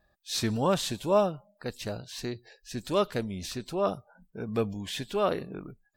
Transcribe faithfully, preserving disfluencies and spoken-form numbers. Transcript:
C'est moi, c'est toi, Katia, c'est, c'est toi, Camille, c'est toi, euh, Babou, c'est toi. Euh,